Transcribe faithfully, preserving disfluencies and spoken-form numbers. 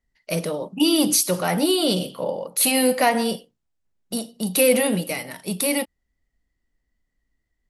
えっと、ビーチとかに、こう、休暇にい行けるみたいな、行ける